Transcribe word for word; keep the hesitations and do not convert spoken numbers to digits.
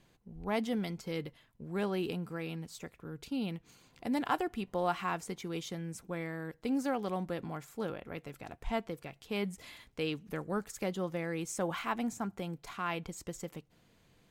regimented, really ingrained, strict routine. And then other people have situations where things are a little bit more fluid, right? They've got a pet, they've got kids, they their work schedule varies. So having something tied to specific